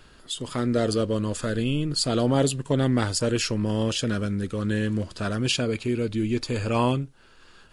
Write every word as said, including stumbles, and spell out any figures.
سخن در زبان آفرین. سلام عرض میکنم محضر شما شنوندگان محترم شبکه رادیویی تهران.